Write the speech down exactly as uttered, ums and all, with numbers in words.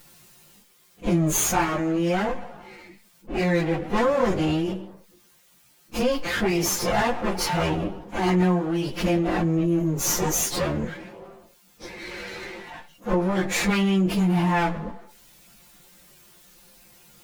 insomnia, irritability, decreased appetite, and a weakened immune system. Overtraining can have